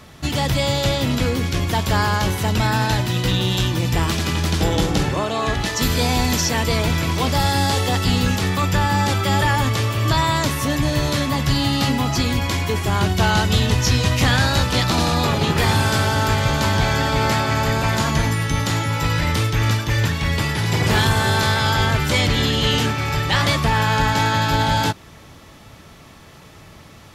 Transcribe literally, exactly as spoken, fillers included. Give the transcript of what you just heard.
が全部逆さまに見えた。おろ自転車で小高い丘からまっすぐな気持ちで坂道駆け下りた。